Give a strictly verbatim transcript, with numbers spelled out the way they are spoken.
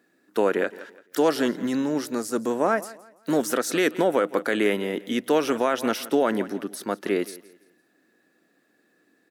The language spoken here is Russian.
Торе, тоже не нужно забывать, ну, взрослеет новое поколение, и тоже важно, что они будут смотреть.